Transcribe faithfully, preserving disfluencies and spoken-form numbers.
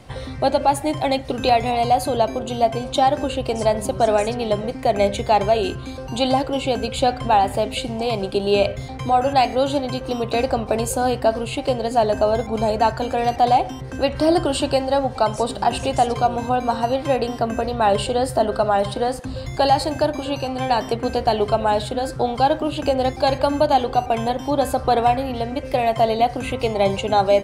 व तपासणीत अनेक त्रुटी आढळलेल्या सोलापूर जिल्ह्यातील चार कृषी केंद्रांचे परवाने निलंबित करण्याची कारवाई जिल्हा कृषी अधीक्षक बाळासाहेब शिंदे यांनी केली आहे। मॉडर्न ॲग्रो जेनेटिक लिमिटेड कंपनीसह एका कृषी केंद्र चालकावर गुन्हाही दाखल करण्यात आलाय। विठ्ठल कृषी केंद्र मुक्काम पोस्ट आष्टी तालुका मोहोळ, महावीर ट्रेडिंग कंपनी माळशिरस तालुका माळशिरस, कलाशंकर कृषी केंद्र नातेपुते तालुका माळशिरस, ओंकार कृषी केंद्र करकंब तालुका पंढरपूर असं परवाने निलंबित करण्यात आलेल्या कृषी केंद्रांची नावे आहेत।